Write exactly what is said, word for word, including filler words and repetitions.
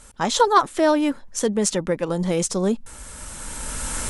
"I shall not fail you," said Mister Briggerland hastily.